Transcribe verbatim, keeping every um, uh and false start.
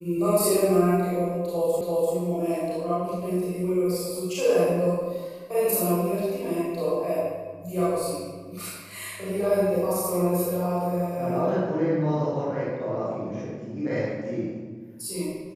non si rende neanche conto sul momento probabilmente di quello che sta succedendo, pensano al divertimento e via così. Praticamente passano le serate. Ma non è pure il modo corretto alla fine, cioè ti diverti. Sì.